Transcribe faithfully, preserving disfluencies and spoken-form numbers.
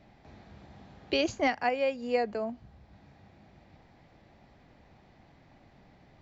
песня а я еду